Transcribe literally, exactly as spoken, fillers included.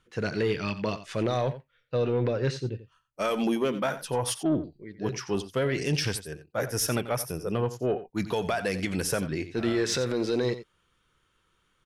to that later. But for now, tell them about yesterday. Um, we went back to our school, which was very interesting. Back to Saint Augustine's. I never thought we'd go back there and give an assembly. To the year sevens and eight.